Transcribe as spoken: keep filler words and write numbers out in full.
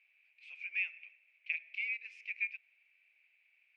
sofrimento que aqueles que acreditam